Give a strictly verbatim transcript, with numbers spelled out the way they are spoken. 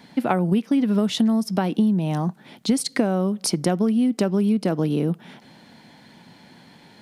our weekly devotionals by email, just go to w w w